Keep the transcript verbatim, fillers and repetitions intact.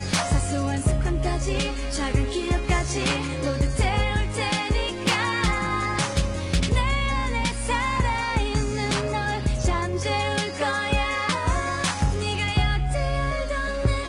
사소한 습관까지 작은 기억까지 모두 태울 테니까 내 안에 살아있는 널 잠재울 거야. 네가 여태 알던 내